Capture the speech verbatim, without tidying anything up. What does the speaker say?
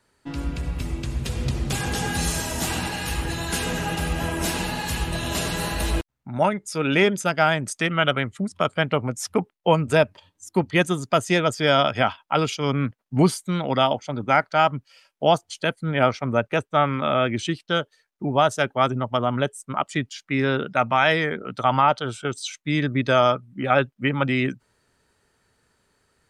Moin zu Lebenslang eins, dem Männer beim Fußball-Fan-Talk mit Scoop und Sepp. Scoop, jetzt ist es passiert, was wir ja alle schon wussten oder auch schon gesagt haben. Horst Steffen, ja schon seit gestern äh, Geschichte. Du warst ja quasi noch bei seinem letzten Abschiedsspiel dabei. Dramatisches Spiel, wieder, wie halt, wie immer die